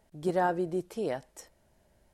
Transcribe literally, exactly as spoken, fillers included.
graviditet